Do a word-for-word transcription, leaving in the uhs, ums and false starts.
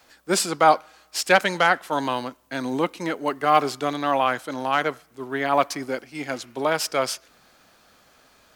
This is about stepping back for a moment and looking at what God has done in our life in light of the reality that he has blessed us